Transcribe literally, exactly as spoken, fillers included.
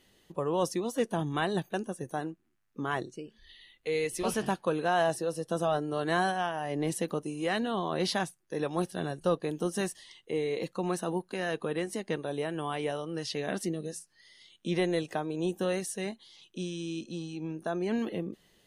por vos. Si vos estás mal, las plantas están mal. Sí. Eh, si vos estás colgada, si vos estás abandonada en ese cotidiano, ellas te lo muestran al toque. Entonces eh, es como esa búsqueda de coherencia que en realidad no hay a dónde llegar, sino que es ir en el caminito ese. Y, y también eh,